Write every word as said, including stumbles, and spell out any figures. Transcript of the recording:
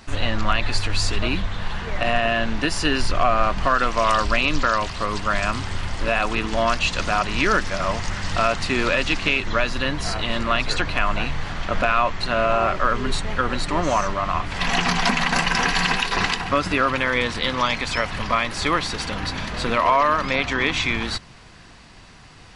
In Lancaster City, and this is uh, part of our Rain Barrel program that we launched about a year ago uh, to educate residents in Lancaster County about uh, urban, urban stormwater runoff. Most of the urban areas in Lancaster have combined sewer systems, so there are major issues